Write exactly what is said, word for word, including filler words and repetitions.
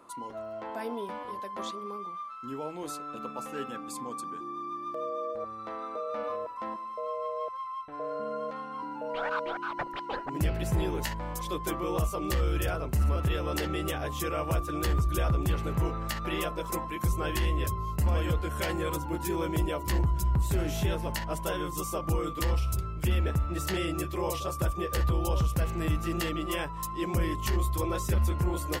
смог. Пойми, я так больше не могу. Не волнуйся, это последнее письмо тебе. Мне приснилось, что ты была со мною рядом, смотрела на меня очаровательным взглядом нежных губ, приятных рук прикосновения. Твое дыхание разбудило меня вдруг. Все исчезло, оставив за собою дрожь. Время, не смей, не трожь, оставь мне эту ложь, оставь наедине меня и мои чувства. На сердце грустно.